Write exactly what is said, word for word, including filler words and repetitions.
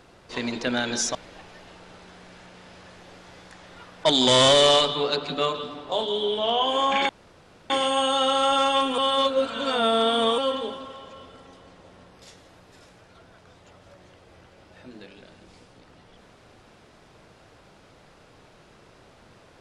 فمن تمام الصلاة. الله أكبر الله أكبر. الحمد لله.